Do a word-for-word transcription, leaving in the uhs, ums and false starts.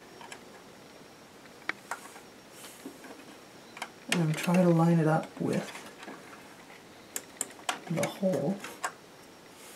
And I'm trying to line it up with the hole